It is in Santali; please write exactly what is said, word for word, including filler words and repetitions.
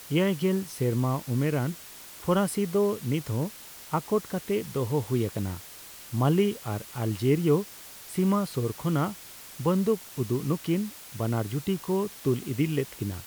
ᱮᱭᱟᱭᱜᱮᱞ ᱥᱮᱨᱢᱟ ᱩᱢᱮᱨᱟᱱ ᱯᱷᱚᱨᱟᱥᱤ ᱫᱚ ᱱᱤᱛᱦᱚᱸ ᱟᱠᱚᱴ ᱠᱟᱛᱮ ᱫᱚᱦᱚ ᱦᱩᱭ ᱟᱠᱟᱱᱟ, ᱢᱟᱞᱤ ᱟᱨ ᱟᱞᱡᱮᱨᱤᱭᱚ ᱥᱤᱢᱟᱹ ᱥᱳᱨ ᱠᱷᱚᱱᱟᱜ ᱵᱟᱹᱫᱩᱠ ᱩᱫᱩᱜ ᱱᱩᱠᱤᱱ ᱵᱟᱱᱟᱨ ᱡᱩᱴᱤ ᱠᱚ ᱛᱩᱞ ᱤᱫᱤ ᱞᱮᱫ ᱠᱤᱱᱟ ᱾